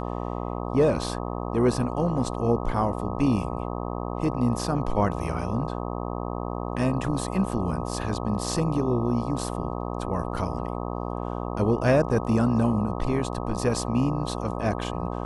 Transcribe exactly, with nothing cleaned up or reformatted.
Yes, there is an almost all-powerful being, hidden in some part of the island, and whose influence has been singularly useful to our colony. I will add that the unknown appears to possess means of action